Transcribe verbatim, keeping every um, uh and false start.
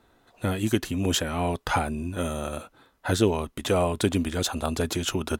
那一个题目想要谈，呃，还是我比较最近比较常常在接触的